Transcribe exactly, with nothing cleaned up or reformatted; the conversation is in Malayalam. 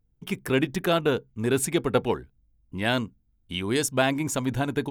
എനിക്ക് ക്രെഡിറ്റ് കാർഡ് നിരസിക്കപ്പെട്ടപ്പോൾ ഞാൻ യു.എസ്. ബാങ്കിംഗ് സംവിധാനത്തെ